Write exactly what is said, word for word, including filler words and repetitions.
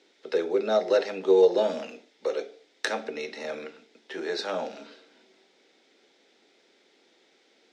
But they would not let him go alone, but accompanied him to his home.